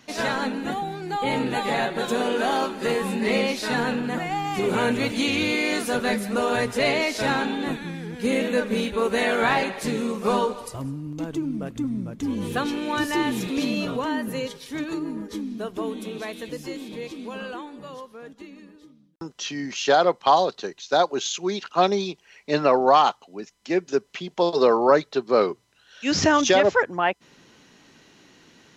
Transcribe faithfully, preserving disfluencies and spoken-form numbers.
In the capital of this nation, two hundred years of exploitation. Give the people their right to vote. Someone asked me, was it true? The voting rights of the district were long overdue. To Shadow Politics. That was Sweet Honey in the Rock with Give the People the Right to Vote. You sound Shadow different, Mike.